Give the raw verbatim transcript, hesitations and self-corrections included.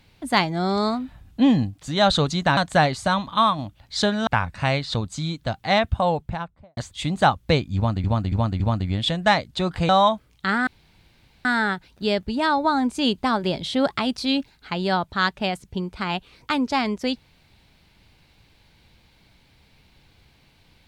下载呢？嗯，只要手机打载 SoundOn 声浪，打开手机的 Apple Podcast， 寻找被遗忘的、遗忘的、遗忘的、遗忘的原声带就可以哦。啊啊，也不要忘记到脸书、I G 还有 Podcast 平台按赞追。